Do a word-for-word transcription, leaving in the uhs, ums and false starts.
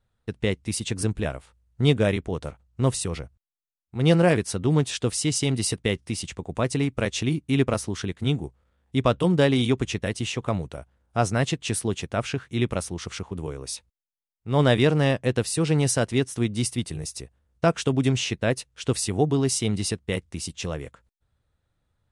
Это пять тысяч экземпляров. Не Гарри Поттер, но все же. Мне нравится думать, что все семьдесят пять тысяч покупателей прочли или прослушали книгу, и потом дали ее почитать еще кому-то, а значит, число читавших или прослушавших удвоилось. Но, наверное, это все же не соответствует действительности, так что будем считать, что всего было семьдесят пять тысяч человек.